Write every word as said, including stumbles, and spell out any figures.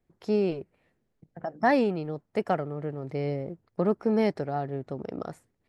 き、なんか台に乗ってから乗るので、ご、ろくメートルあると思います。